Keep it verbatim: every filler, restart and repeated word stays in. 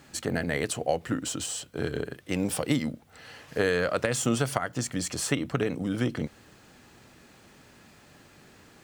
skal NATO opløses øh, inden for E U. Øh, og der synes jeg faktisk, at vi skal se på den udvikling.